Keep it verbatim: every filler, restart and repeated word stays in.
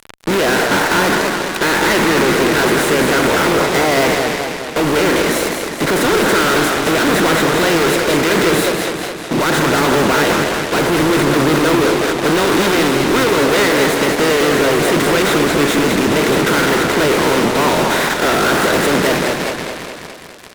Yeah, I, I, I agree with everything I just said. I'm, I'm going to add awareness. Because sometimes, yeah, I'm just watching players and they're just watching the ball go by them. Like we wouldn't know it. But no even real awareness that there is a situation in which you need to be making trying to make a play on the ball. Uh, I, I think that